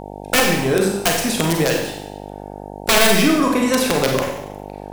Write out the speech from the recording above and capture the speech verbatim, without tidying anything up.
Ingénieuse, axée sur le numérique. Par la géolocalisation d'abord.